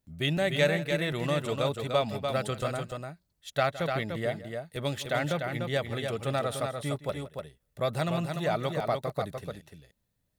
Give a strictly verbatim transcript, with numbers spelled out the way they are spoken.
ବିନା ଗ୍ୟାରେଣ୍ଟିରେ ଋଣ ଯୋଗାଉଥିବା ମୁଦ୍ରା ଯୋଜନା, ଷ୍ଟାର୍ଟଅପ୍ ଇଣ୍ଡିଆ ଏବଂ ଷ୍ଟାଣ୍ଡଅପ୍ ଇଣ୍ଡିଆ ଭଳି ଯୋଜନାର ଶକ୍ତି ଉପରେ ପ୍ରଧାନମନ୍ତ୍ରୀ ଆଲୋକପାତ କରିଥିଲେ ।